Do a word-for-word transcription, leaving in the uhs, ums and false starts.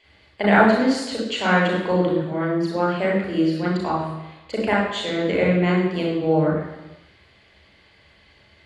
And Artemis took charge of Golden Horns while Heracles went off to capture the Erymanthean war.